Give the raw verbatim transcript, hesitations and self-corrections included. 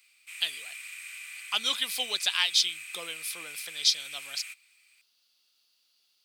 Anyway, I'm looking forward to actually going through and finishing another